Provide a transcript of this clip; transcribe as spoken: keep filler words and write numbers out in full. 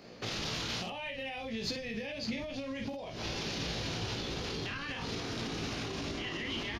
All right, now, you City Dennis, give us a report. Nada. Yeah, there you go.